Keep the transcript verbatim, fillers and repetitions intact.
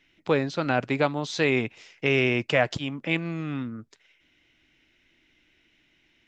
pueden sonar, digamos, eh, eh, que aquí en,